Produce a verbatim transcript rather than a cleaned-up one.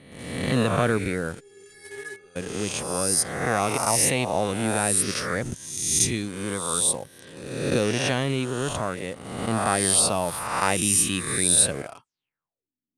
and the butterbeer, which was, I'll, I'll save all of you guys the trip to Universal. Go to Giant Eagle or Target and buy yourself I B C cream soda.